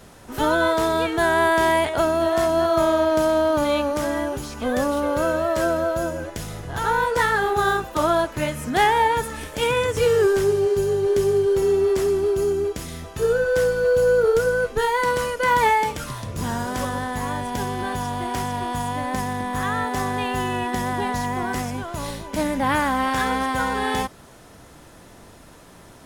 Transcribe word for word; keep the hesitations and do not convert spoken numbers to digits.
For my own, oh, all I want for Christmas is you. Ooh, baby, I, and I